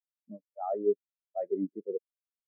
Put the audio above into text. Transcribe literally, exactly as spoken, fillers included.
you know, values by getting people to